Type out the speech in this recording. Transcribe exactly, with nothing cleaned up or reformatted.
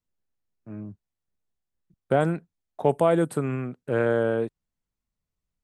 Hmm. Ben Copilot'un e,